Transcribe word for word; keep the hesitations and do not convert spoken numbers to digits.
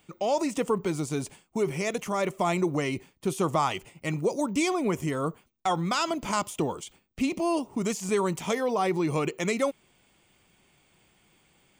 all these different businesses who have had to try to find a way to survive. And what we're dealing with here are mom and pop stores, people who this is their entire livelihood, and they don't